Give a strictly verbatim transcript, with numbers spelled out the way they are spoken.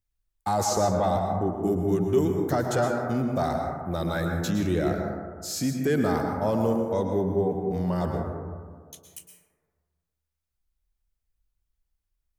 Asaba bụ obodo kacha nta na Naịjirịa site na ọnụ ọgụgụ mmadụ.